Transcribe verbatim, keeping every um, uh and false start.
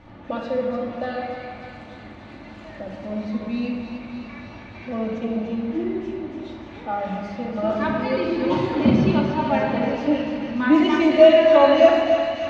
মাছের ভর্তা, তারপর হচ্ছে বিফ, আর হচ্ছে বিদেশিদের চলে